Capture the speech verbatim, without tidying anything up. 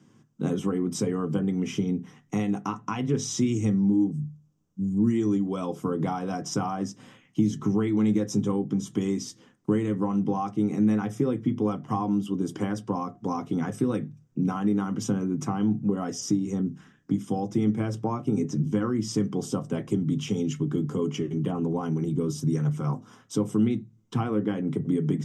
as Ray would say, or a vending machine. And I, I just see him move really well for a guy that size. He's great when he gets into open space, great at run blocking. And then I feel like people have problems with his pass block blocking. I feel like ninety-nine percent of the time where I see him be faulty in pass blocking, it's very simple stuff that can be changed with good coaching down the line when he goes to the N F L. So for me, Tyler Guyton could be a big